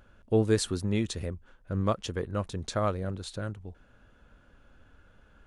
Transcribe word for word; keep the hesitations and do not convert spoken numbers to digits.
All this was new to him, and much of it not entirely understandable.